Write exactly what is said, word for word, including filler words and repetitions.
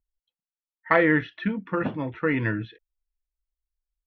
Hires two personal trainers